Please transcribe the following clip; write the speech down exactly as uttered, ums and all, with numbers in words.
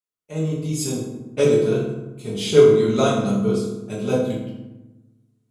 Any decent editor can show you line numbers and let you